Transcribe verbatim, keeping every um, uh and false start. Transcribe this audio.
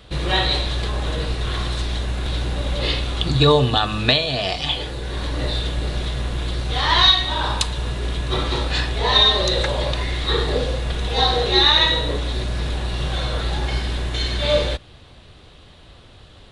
Yo, my man.